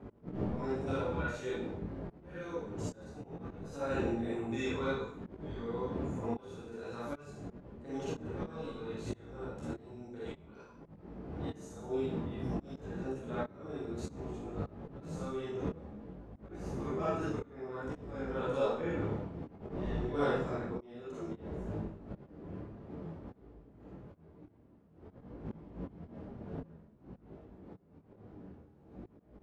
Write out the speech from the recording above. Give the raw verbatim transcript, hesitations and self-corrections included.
Aumenta la población. Pero quizás como pasa en, en un videojuego, yo famoso de las gafas, hay mucho problema y lo hicieron también en película. Y está muy, muy interesante la gama, me gusta mucho, la estaba viendo, pues por partes porque no hay tiempo de verla toda, pero eh, bueno, la recomiendo también.